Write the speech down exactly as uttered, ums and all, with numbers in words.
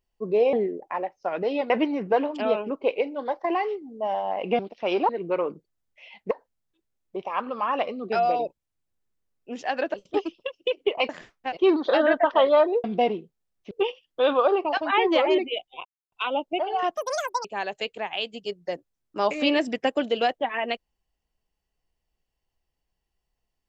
رجال على السعوديه، ده بالنسبه لهم اه. بياكلوه كانه مثلا آه، جمبري. متخيله الجراد ده بيتعاملوا معاه لانه جمبري. اه مش قادرة أتخيل. اكيد مش قادره قادرة أتخيل. اتخيلي جمبري. بقول لك طب عشان كده عادي بقول لك عادي، على فكرة هت- على فكرة عادي جدا. ما هو في ايه. ناس بتاكل دلوقتي عناكب